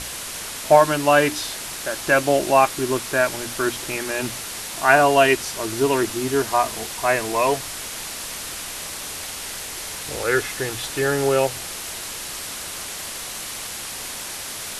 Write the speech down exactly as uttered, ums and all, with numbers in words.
Harman lights, that deadbolt lock we looked at when we first came in. Aisle lights, auxiliary heater, hot, high and low. Little Airstream steering wheel.